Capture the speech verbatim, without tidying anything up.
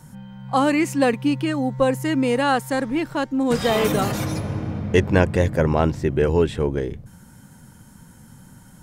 और इस लड़की के ऊपर से मेरा असर भी खत्म हो जाएगा। इतना कहकर मानसी बेहोश हो गई।